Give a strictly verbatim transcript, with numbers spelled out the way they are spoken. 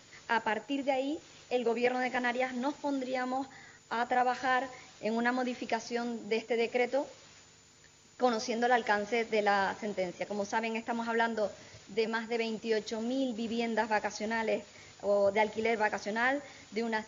A partir de ahí, el Gobierno de Canarias nos pondríamos a trabajar en una modificación de este decreto, conociendo el alcance de la sentencia. Como saben, estamos hablando de más de veintiocho mil viviendas vacacionales o de alquiler vacacional, de unas